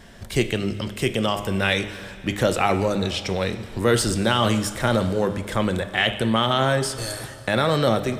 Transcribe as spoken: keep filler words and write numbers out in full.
kicking I'm kicking off the night because I run this joint. Versus now he's kind of more becoming the actor in my eyes. Yeah. And I don't know, I think